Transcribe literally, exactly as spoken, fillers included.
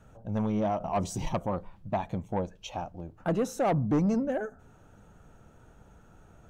And then we uh, obviously have our back and forth chat loop. I just saw Bing in there.